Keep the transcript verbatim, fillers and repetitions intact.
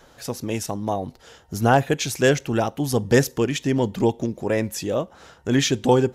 с Mason Mount. Знаеха, че следващото лято за без пари ще има друга конкуренция. Нали, ще дойде